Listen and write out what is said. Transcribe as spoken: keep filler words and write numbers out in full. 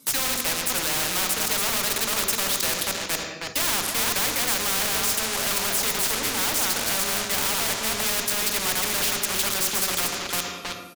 kennenzulernen. Martin, Sie haben noch mal bitte kurz vorstellen. Ja, vielen Dank erstmal, dass du ähm, uns hier gefunden hast. Ähm, wir arbeiten hier durch den Magenta Schutz und Tourismus und